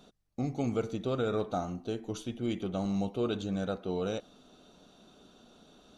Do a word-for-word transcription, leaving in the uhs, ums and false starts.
Un convertitore rotante costituito da un motore generatore